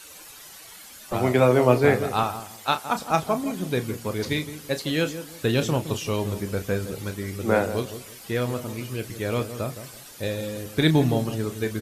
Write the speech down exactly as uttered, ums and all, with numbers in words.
Έχουμε και τα δύο μαζί. Α, α, ας, ας πάμε λίγο στο David Ford, γιατί έτσι κι αλλιώς τελειώσαμε αυτό το show με την Bethesda, με την Xbox, και είπαμε θα μιλήσουμε για επικαιρότητα. Ε, πριν μπούμε όμως για το David